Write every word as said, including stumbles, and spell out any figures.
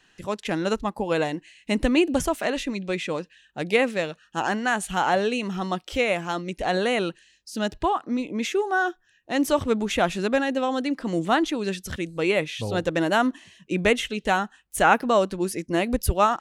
פתיחות כשאני לא יודעת מה קורה להן, הן תמיד בסוף אלה שמתביישות, הגבר, האנס, האלים, המכה, המתעלל, זאת אומרת, פה משום מה אין צורך בבושה, שזה בעיניי דבר מדהים, כמובן שהוא זה שצריך להתבייש. ברור. זאת אומרת, הבן אדם איבד שליטה, צעק באוטובוס, התנהג בצורה